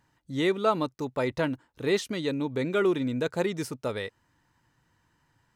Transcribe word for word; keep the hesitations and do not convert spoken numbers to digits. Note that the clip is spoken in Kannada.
ಯೇವ್ಲಾ ಮತ್ತು ಪೈಠಣ್ ರೇಷ್ಮೆಯನ್ನು ಬೆಂಗಳೂರಿನಿಂದ ಖರೀದಿಸುತ್ತವೆ.